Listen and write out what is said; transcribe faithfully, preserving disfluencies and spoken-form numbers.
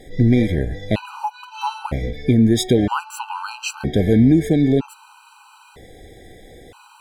meter and in this delightful arrangement of a Newfoundland